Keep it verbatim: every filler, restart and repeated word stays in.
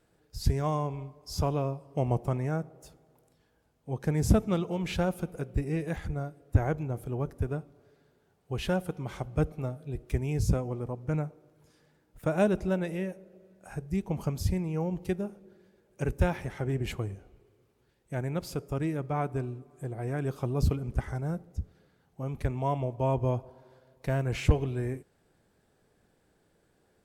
صيام، صلاة ومطنيات. وكنيستنا الأم شافت قد إيه إحنا تعبنا في الوقت ده، وشافت محبتنا للكنيسة ولربنا، فقالت لنا إيه، هديكم خمسين يوم كده ارتاحي حبيبي شوية. يعني نفس الطريقة بعد العيال يخلصوا الامتحانات، ويمكن ماما وبابا كان الشغل